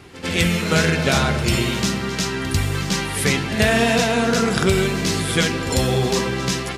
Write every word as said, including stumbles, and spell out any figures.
Immer daarheen, vind nergens een oor.